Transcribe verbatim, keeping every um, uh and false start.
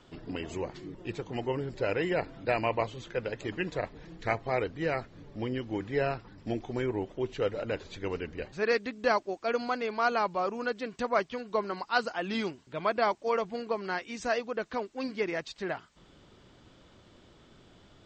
mai zuwa. Ita kuma gwamnatin tarayya dama ba su suka da ake binta ta fara biya, mun yi godiya mun kuma yi roƙo cewa da Allah ta ci gaba da biya. Sai dai duk da ƙoƙarin manema labaru na jin ta bakin gwamna Mu'azu Aliyu game da ƙorafin gwamna Isa Igu da kan ƙungiyar ya ci tira.